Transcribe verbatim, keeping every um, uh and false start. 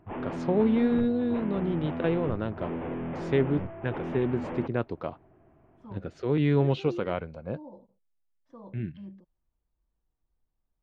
なんかそういうのに似たような、なんかあの、生物なんか生物的なとか、なんかそうそう。いう面白さがあるんだね。それを、そう、うん。えっと、